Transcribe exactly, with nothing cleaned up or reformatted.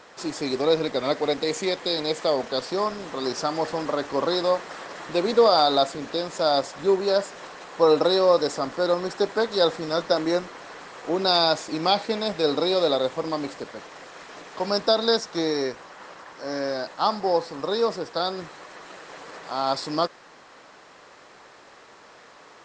Sí, seguidores del canal cuarenta y siete, en esta ocasión realizamos un recorrido debido a las intensas lluvias por el río de San Pedro Mixtepec y al final también unas imágenes del río de la Reforma Mixtepec. Comentarles que eh, ambos ríos están a su máximo